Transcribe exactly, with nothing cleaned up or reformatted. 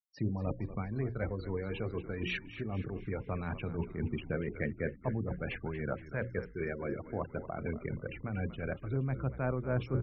Cium Alapítvány létrehozója és azóta is filantrópia tanácsadóként is tevékenykedik. A Budapest folyóirat szerkesztője vagy a Fortepán önkéntes menedzsere. Az önmeghatározásod